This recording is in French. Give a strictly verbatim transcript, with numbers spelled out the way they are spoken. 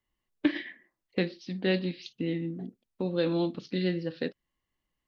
C'est super difficile. Faut vraiment, parce que j'ai déjà fait.